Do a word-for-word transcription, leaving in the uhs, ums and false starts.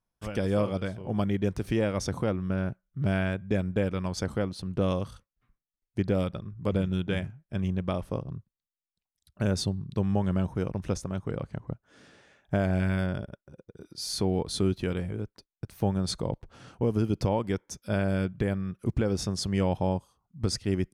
ska göra det. Så... Om man identifierar sig själv med, med den delen av sig själv som dör vid döden. Vad det nu det en innebär för en. Eh, som de många människor gör, de flesta människor gör kanske. Eh, så, så utgör det ju ett, ett fångenskap. Och överhuvudtaget eh, den upplevelsen som jag har beskrivit